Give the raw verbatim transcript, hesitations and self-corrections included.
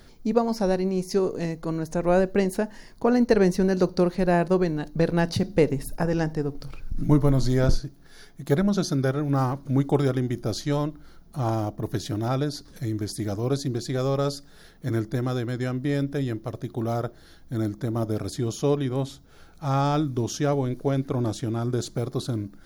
Y vamos a dar inicio eh, con nuestra rueda de prensa con la intervención del doctor Gerardo Bernache Pérez. Adelante, doctor. Muy buenos días. Queremos extender una muy cordial invitación a profesionales e investigadores e investigadoras en el tema de medio ambiente y en particular en el tema de residuos sólidos al doceavo Encuentro Nacional de Expertos en